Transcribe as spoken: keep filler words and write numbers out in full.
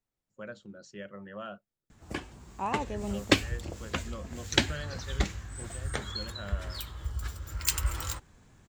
fueras una Sierra Nevada. Ah, qué bonito. Entonces, pues no, no se pueden hacer muchas excursiones a,